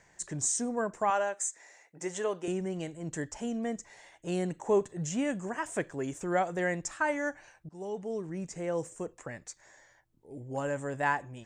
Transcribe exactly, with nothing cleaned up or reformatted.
consumer products, digital gaming and entertainment, and, quote, geographically throughout their entire global retail footprint, whatever that means.